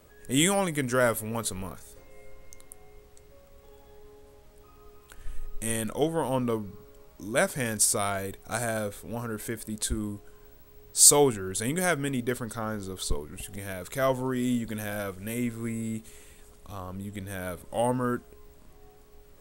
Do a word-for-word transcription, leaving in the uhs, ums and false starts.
And you only can draft once a month. And over on the left hand side, I have one hundred fifty-two soldiers. And you can have many different kinds of soldiers. You can have cavalry, you can have navy, um, you can have armored